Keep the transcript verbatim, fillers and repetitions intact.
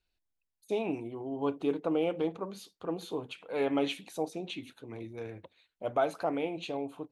Sim, e o roteiro também é bem promiss- promissor, tipo, é mais de ficção científica, mas é, é basicamente é um, fu-